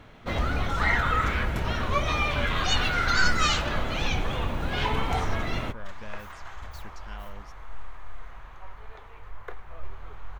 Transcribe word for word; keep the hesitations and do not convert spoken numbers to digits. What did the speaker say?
For our beds, extra towels.